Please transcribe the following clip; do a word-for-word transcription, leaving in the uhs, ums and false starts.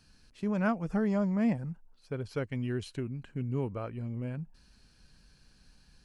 "She went out with her young man," said a second-year student who knew about young men.